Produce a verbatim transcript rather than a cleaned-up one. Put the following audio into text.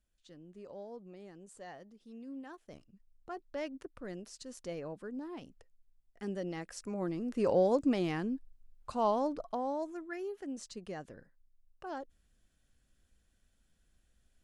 The old man said he knew nothing, but begged the prince to stay overnight. And the next morning the old man called all the ravens together, but